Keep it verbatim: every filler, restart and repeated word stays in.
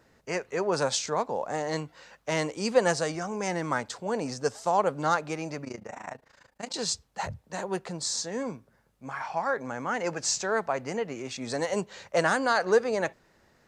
It, it was a struggle. And, and even as a young man in my twenties, the thought of not getting to be a dad, that just, that, that would consume my heart and my mind. It would stir up identity issues. And, and, and I'm not living in a